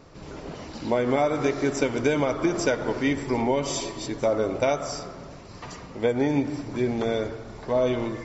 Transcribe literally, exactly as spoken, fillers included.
Mai mare decât să vedem atâția copii frumoși și talentați venind din Clujul